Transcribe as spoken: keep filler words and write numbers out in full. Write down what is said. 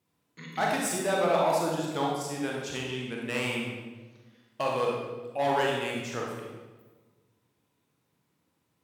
I can see that, but I also just don't see them changing the name of a already named trophy.